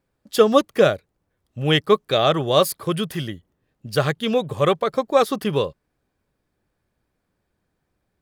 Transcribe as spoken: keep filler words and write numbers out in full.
ଚମତ୍କାର! ମୁଁ ଏକ କାର୍ ୱାଶ୍ ଖୋଜୁଥିଲି ଯାହାକି ମୋ ଘର ପାଖକୁ ଆସୁଥିବ।